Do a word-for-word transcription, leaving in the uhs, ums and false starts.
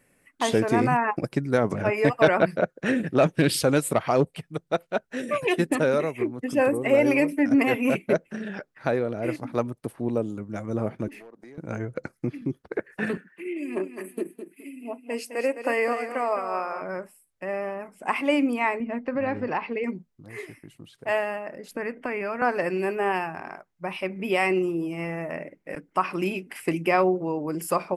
عشان شايتي ايه؟ انا اكيد لعبة يعني. طيارة. لا مش هنسرح قوي كده. اكيد طيارة بالريموت مش عارف كنترول، هي اللي جت ايوه. في دماغي. ايوه انا عارف احلام الطفولة اللي بنعملها واحنا كبار دي، ايوه. اشتريت طيارة في في أحلامي، يعني هعتبرها في ايوه الأحلام. ماشي مفيش مشكلة. آه، اشتريت طيارة لأن أنا بحب يعني آه، التحليق في الجو والسحب